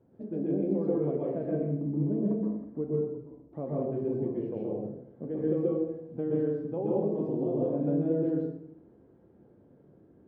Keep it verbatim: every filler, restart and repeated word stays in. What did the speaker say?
Any sort of like head moving would probably dislocate the shoulder. Okay, so there's those muscles alone, and then there's